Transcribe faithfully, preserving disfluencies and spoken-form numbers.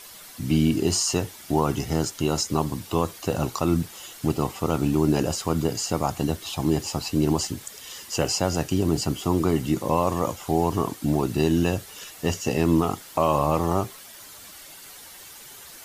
بي اس وجهاز قياس نبضات القلب متوفرة باللون الأسود سبعة آلاف وتسعمائة وتسعة وتسعين جنيه مصري. سعر ساعة ذكية من سامسونج جي ار أربعة موديل اس ام ار